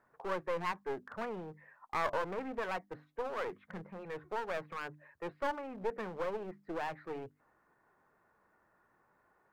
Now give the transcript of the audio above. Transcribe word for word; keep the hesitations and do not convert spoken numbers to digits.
of course, they have to clean, uh, or maybe they're like the storage containers for restaurants. There's so many different ways to actually